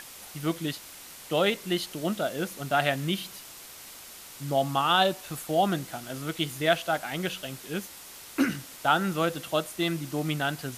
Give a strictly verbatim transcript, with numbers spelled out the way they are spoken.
die wirklich deutlich drunter ist und daher nicht normal performen kann, also wirklich sehr stark eingeschränkt ist, dann sollte trotzdem die dominante